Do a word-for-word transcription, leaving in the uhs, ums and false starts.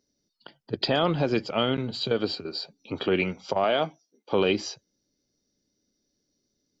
The town has its own services, including fire, police